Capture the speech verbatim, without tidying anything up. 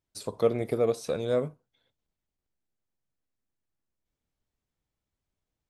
بس فكرني كده بس اني لعبة.